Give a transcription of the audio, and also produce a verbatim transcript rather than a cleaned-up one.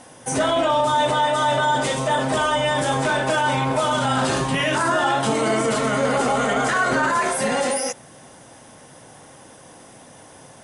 Don't know why, why, why, why, if I'm crying, I'm crying, wanna kiss the bird. I like it.